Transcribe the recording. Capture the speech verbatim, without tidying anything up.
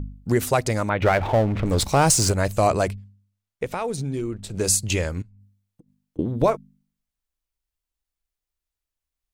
reflecting on my drive home from those classes, and I thought, like, if I was new to this gym, what